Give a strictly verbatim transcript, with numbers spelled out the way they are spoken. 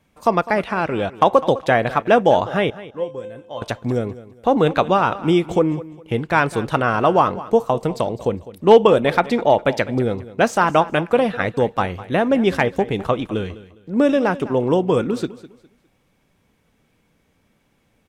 เข้ามาใกล้ท่าเรือเขาก็ตกใจนะครับแล้วบอกให้โรเบิร์ตนั้นออกจากเมืองเพราะเหมือนกับว่ามีคนเห็นการสนทนาระหว่างพวกเขาทั้งสองคนโรเบิร์ตนะครับจึงออกไปจากเมืองและซาด็อกนั้นก็ได้หายตัวไปและไม่มีใครพบเห็นเขาอีกเลยเมื่อเรื่องราวจบลงโรเบิร์ตรู้สึก